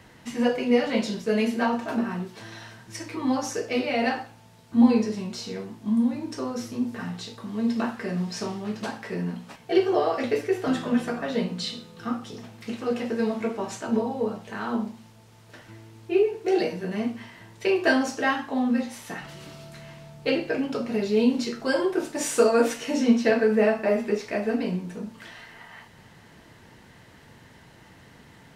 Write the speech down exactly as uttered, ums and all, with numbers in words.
precisa atender a gente, não precisa nem se dar o trabalho. Só que o moço, ele era muito gentil, muito simpático, muito bacana, uma pessoa muito bacana. Ele falou, ele fez questão de conversar com a gente. Ok. Ele falou que ia fazer uma proposta boa, tal. E beleza, né? Sentamos pra conversar. Ele perguntou pra gente quantas pessoas que a gente ia fazer a festa de casamento.